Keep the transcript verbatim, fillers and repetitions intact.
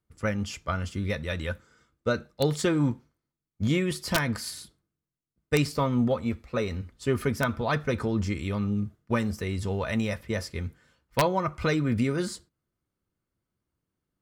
French, Spanish, you get the idea. But also use tags based on what you're playing. So for example, I play Call of Duty on Wednesdays or any F P S game. If I want to play with viewers,